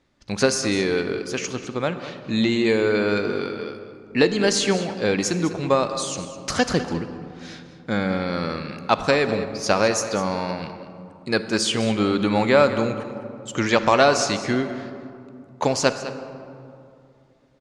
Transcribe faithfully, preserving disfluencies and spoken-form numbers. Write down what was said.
Donc ça, c'est euh, ça je trouve ça plutôt pas mal. Les euh, l'animation, euh, les scènes de combat sont très très cool. Euh, après, bon, ça reste un, une adaptation de, de manga, donc ce que je veux dire par là, c'est que quand ça